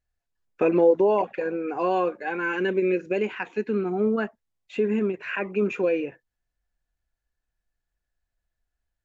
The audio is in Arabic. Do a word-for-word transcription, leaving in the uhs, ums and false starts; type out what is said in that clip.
فالموضوع كان اه انا انا بالنسبه لي حسيت ان هو شبه متحجم شويه.